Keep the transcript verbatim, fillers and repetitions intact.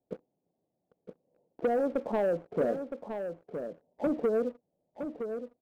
There was a college kid. There was a college kid. Hey kid. Hey kid.